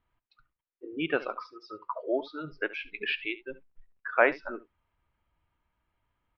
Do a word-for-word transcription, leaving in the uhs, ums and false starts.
In Niedersachsen sind große, selbstständige Städte Kreisangelegenheiten.